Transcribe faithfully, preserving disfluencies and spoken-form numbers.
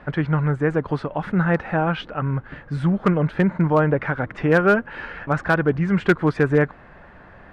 natürlich noch eine sehr, sehr große Offenheit herrscht am Suchen und Finden wollen der Charaktere, was gerade bei diesem Stück, wo es ja sehr